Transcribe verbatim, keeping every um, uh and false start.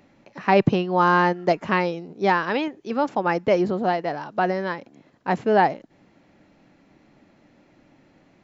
high paying one that kind ya I mean even for my dad is also like that lah but then like I feel like